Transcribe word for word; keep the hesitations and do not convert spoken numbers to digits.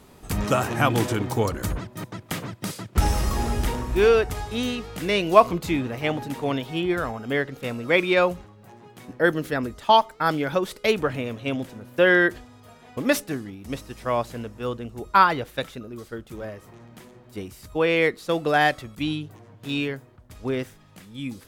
The Hamilton Corner. Good evening. Welcome to the Hamilton Corner here on American Family Radio, Urban Family Talk. I'm your host, Abraham Hamilton the third, with Mister Reed, Mister Tross in the building, who I affectionately refer to as J Squared. So glad to be here with you.